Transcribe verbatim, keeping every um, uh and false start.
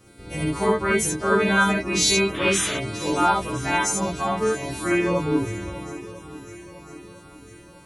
and incorporates an ergonomically shaped waistband to allow for maximum comfort and freedom of movement.